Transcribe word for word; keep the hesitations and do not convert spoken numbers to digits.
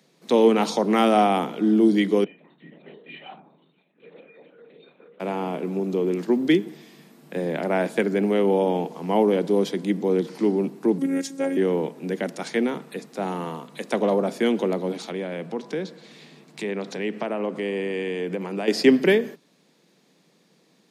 toda una jornada lúdico para el mundo del rugby. Eh, agradecer de nuevo a Mauro y a todo su equipo del Club Rugby Universitario de Cartagena esta, esta colaboración con la Concejalía de Deportes, que nos tenéis para lo que demandáis siempre.